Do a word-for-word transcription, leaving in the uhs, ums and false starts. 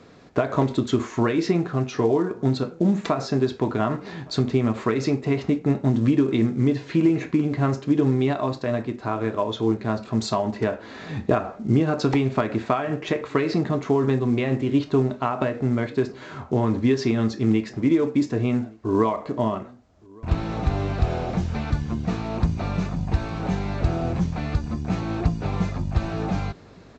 Da kommst du zu Phrasing Control, unser umfassendes Programm zum Thema Phrasing-Techniken und wie du eben mit Feeling spielen kannst, wie du mehr aus deiner Gitarre rausholen kannst vom Sound her. Ja, mir hat es auf jeden Fall gefallen. Check Phrasing Control, wenn du mehr in die Richtung arbeiten möchtest, und wir sehen uns im nächsten Video. Bis dahin, rock on!